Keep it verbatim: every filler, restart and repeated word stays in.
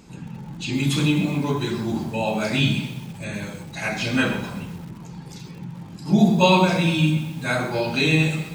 که میتونیم اون رو به روح باوری ترجمه بکنیم. روح باوری در واقع